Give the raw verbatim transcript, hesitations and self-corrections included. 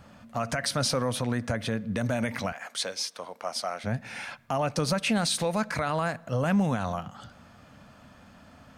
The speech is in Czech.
Ale tak jsme se rozhodli, takže jdeme rychle přes toho pasáže. Ale to začíná slova krále Lemuela.